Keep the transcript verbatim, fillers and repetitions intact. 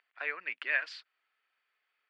I only guess.